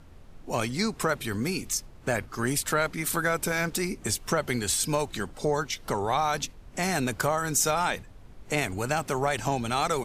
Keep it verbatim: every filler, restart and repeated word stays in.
While you prep your meats, that grease trap you forgot to empty is prepping to smoke your porch, garage, and the car inside. And without the right home and auto